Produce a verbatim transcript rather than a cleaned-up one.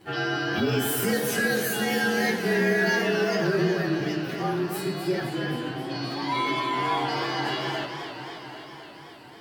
We're such a silly girl when we come together.